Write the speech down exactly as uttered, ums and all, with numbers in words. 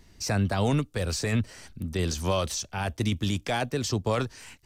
seixanta-un per cent dels vots. Ha triplicat el suport